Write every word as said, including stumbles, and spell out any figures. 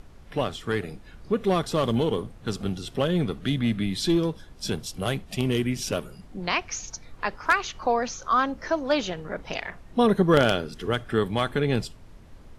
Plus rating. Whitlock's Automotive has been displaying the B B B seal since nineteen eighty-seven. Next, a crash course on collision repair. Monica Braz, Director of Marketing and